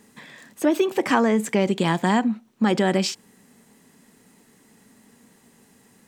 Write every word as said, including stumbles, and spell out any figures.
So I think the colours go together. My daughter,